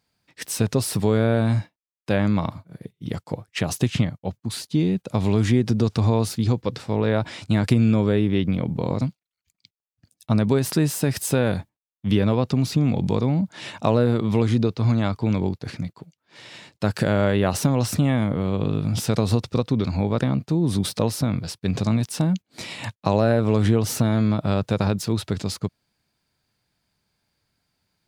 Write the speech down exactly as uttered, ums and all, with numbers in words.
chce to svoje téma jako částečně opustit a vložit do toho svého portfolia nějaký nový vědní obor. A nebo jestli se chce věnovat tomu svým oboru, ale vložit do toho nějakou novou techniku. Tak já jsem vlastně se rozhodl pro tu druhou variantu, zůstal jsem ve spintronice, ale vložil jsem terahertzovou spektroskopii.